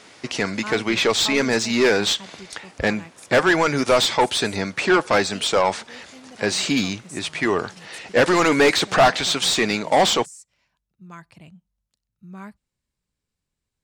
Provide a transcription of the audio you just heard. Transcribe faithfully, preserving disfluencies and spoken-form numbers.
him, because we shall see him as he is, and everyone who thus hopes in him purifies himself as he is pure. Everyone who makes a practice of sinning also marketing. Mark